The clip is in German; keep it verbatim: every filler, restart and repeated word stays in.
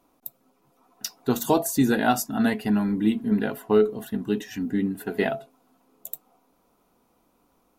Doch trotz dieser ersten Anerkennung blieb ihm der Erfolg auf den britischen Bühnen verwehrt.